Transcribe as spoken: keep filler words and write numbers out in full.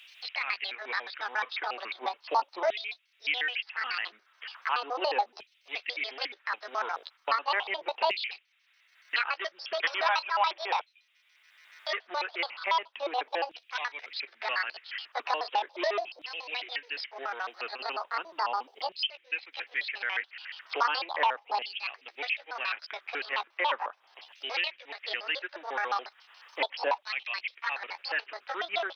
Except my God's providence. And for three years